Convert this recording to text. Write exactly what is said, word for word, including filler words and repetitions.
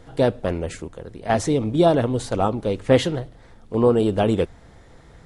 Cap पहनना शुरू कर दी। ऐसे अंबिया अलैहिमुस्सलाम का एक फैशन है, उन्होंने ये दाढ़ी रखी।